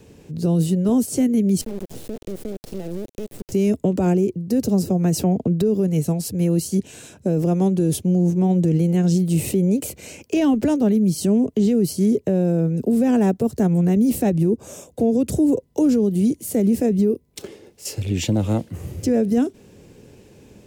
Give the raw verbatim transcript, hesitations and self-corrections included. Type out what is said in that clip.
Dans une ancienne émission, on parlait de transformation, de renaissance, mais aussi euh, vraiment de ce mouvement de l'énergie du phénix. Et en plein dans l'émission, j'ai aussi euh, ouvert la porte à mon ami Fabio, qu'on retrouve aujourd'hui. Salut Fabio. Salut Janara. Tu vas bien ?